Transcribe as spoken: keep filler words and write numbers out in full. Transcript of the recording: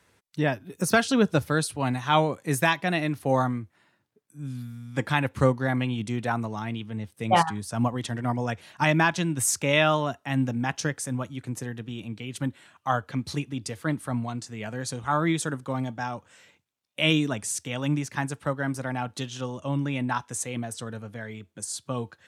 Yeah, especially with the first one, how is that going to inform the kind of programming you do down the line, even if things yeah. do somewhat return to normal? Like, I imagine the scale and the metrics and what you consider to be engagement are completely different from one to the other. So how are you sort of going about A, like scaling these kinds of programs that are now digital only and not the same as sort of a very bespoke